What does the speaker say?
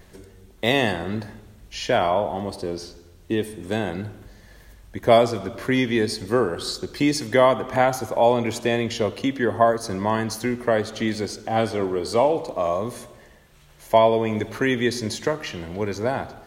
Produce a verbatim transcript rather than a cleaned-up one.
and shall, almost as if then, because of the previous verse, the peace of God that passeth all understanding shall keep your hearts and minds through Christ Jesus as a result of following the previous instruction. And what is that?